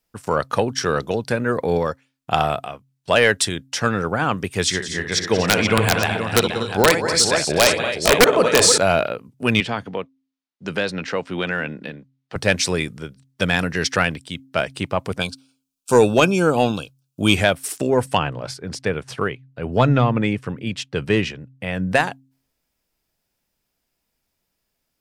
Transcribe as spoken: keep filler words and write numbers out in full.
for a coach or a goaltender or uh, a player to turn it around because you're you're just going out. You don't have that little break to step away. So what about this? Uh, when you talk about the Vezina Trophy winner and, and potentially the the managers trying to keep uh, keep up with things, for a one year only, we have four finalists instead of three. Like one nominee from each division, and that